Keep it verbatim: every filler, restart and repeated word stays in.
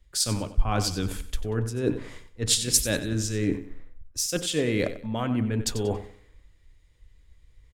somewhat positive towards it. It's just that it is a such a monumental